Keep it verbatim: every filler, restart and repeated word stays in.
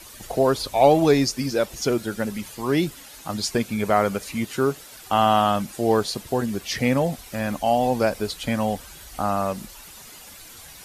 Of course, always these episodes are going to be free. I'm just thinking about in the future um, for supporting the channel and all that this channel um,